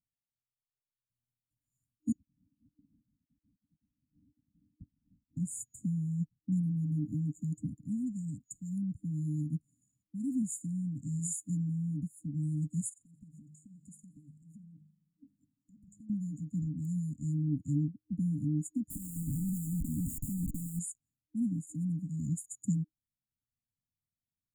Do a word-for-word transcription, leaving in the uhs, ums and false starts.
This to minimum energy check. Over that time period, what have you seen as the need for this type of retreat, this type of opportunity to get away and, and be in scripture and learning about things? What have you seen over the last time?